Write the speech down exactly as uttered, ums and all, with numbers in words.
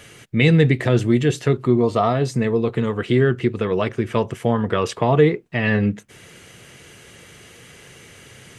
mainly because we just took Google's eyes and they were looking over here at people that were likely felt the form regardless of quality, and